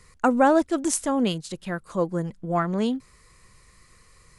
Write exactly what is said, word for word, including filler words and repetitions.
A relic of the Stone Age, declared Coghlan warmly.